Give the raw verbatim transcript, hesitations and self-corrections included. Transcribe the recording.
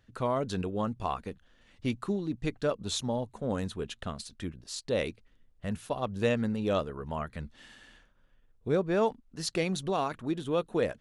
cards into one pocket, he coolly picked up the small coins which constituted the stake and fobbed them in the other, remarking, "Well, Bill, this game's blocked. We'd as well quit."